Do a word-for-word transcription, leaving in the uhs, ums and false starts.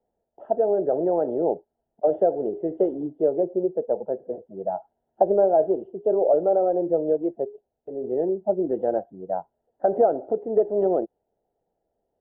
파병을 명령한 이후 러시아군이 실제 이 지역에 진입했다고 발표했습니다. 하지만 아직 실제로 얼마나 많은 병력이 배치됐는지는 확인되지 않았습니다. 한편 푸틴 대통령은